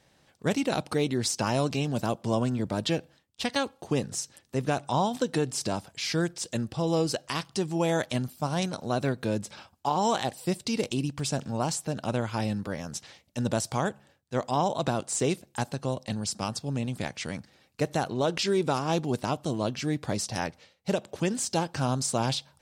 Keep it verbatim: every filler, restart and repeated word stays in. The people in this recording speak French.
Ready to upgrade your style game without blowing your budget? Check out Quince. They've got all the good stuff, shirts and polos, activewear, and fine leather goods, all at fifty to eighty percent less than other high-end brands. And the best part? They're all about safe, ethical, and responsible manufacturing. Get that luxury vibe without the luxury price tag. Hit up quince.com slash